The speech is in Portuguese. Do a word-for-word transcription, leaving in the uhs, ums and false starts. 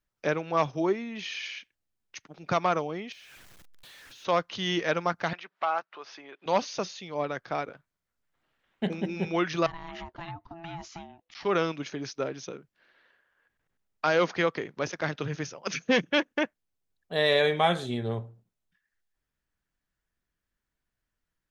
era um arroz, tipo, com camarões, só que era uma carne de pato, assim. Nossa senhora, cara. Com um molho de laranja, cara, eu comi, assim, chorando de felicidade, sabe? Aí eu fiquei, ok, vai ser carne toda refeição. É, eu imagino.